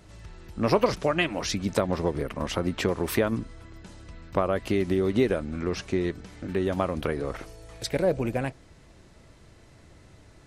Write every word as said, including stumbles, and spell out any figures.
Nosotros ponemos y quitamos gobiernos, ha dicho Rufián, para que le oyeran los que le llamaron traidor. Esquerra Republicana